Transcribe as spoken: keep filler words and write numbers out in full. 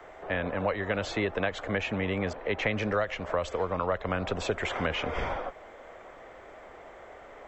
And, and what you're going to see at the next commission meeting is a change in direction for us that we're going to recommend to the Citrus Commission.